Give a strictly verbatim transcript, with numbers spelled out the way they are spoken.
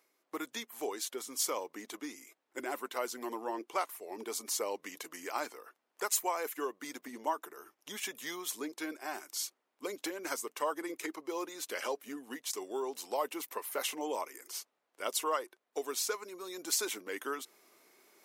But a deep voice doesn't sell B two B, and advertising on the wrong platform doesn't sell B two B either. That's why if you're a B two B marketer, you should use LinkedIn Ads. LinkedIn has the targeting capabilities to help you reach the world's largest professional audience. That's right, over seventy million decision makers